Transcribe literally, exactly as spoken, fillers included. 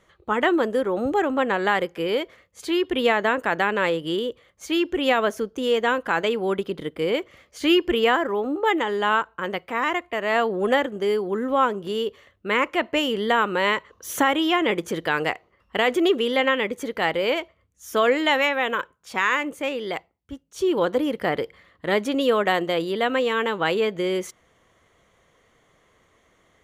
படம் வந்து ரொம்ப ரொம்ப நல்லா இருக்குது. ஸ்ரீபிரியா தான் கதாநாயகி. ஸ்ரீபிரியாவை சுற்றியே தான் கதை ஓடிக்கிட்டு இருக்கு. ஸ்ரீபிரியா ரொம்ப நல்லா அந்த கேரக்டரை உணர்ந்து உள்வாங்கி மேக்கப்பே இல்லாமல் சரியாக நடிச்சிருக்காங்க. ரஜினி வில்லனாக நடிச்சிருக்காரு. சொல்லவே வேணாம், சான்ஸே இல்லை, பிச்சி உதறி இருக்காரு. ரஜினியோட அந்த இளமையான வயது,